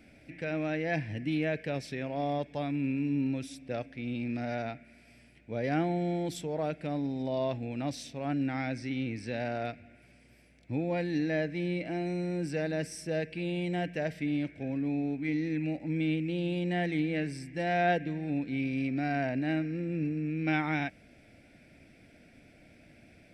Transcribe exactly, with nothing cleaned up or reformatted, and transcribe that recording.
ويهديك صراطا مستقيما وينصرك الله نصرا عزيزا. هو الذي أنزل السكينة في قلوب المؤمنين ليزدادوا إيمانا مع